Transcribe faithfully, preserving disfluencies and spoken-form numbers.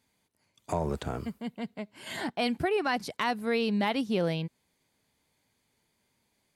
All the time. And pretty much every meta-healing